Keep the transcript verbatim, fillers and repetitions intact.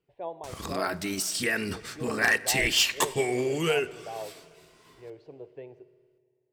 Radieschen, Rettich, Kohl. You know, some of the things that